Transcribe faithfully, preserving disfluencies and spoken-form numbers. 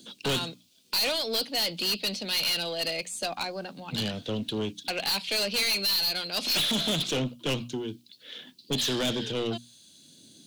Um, I don't look that deep into my analytics, so I wouldn't want to. Yeah, don't do it. After hearing that, I don't know if I don't, don't do it. It's a rabbit hole.